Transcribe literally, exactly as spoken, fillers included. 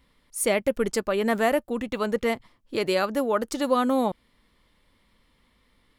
சேட்ட பிடிச்ச பையன வேற கூட்டிட்டு வந்துட்டேன், எதையாவது உடைச்சிடுவானோ?